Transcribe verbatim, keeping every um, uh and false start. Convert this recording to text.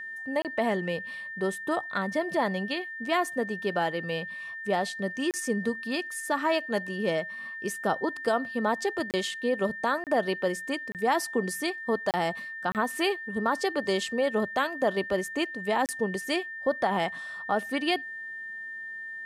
नई पहल में दोस्तों आज हम जानेंगे व्यास नदी के बारे में। व्यास नदी सिंधु की एक सहायक नदी है। इसका उद्गम हिमाचल प्रदेश के रोहतांग दर्रे पर स्थित व्यास कुंड से होता है। कहाँ से? हिमाचल प्रदेश में रोहतांग दर्रे पर स्थित व्यास कुंड से होता है। और फिर ये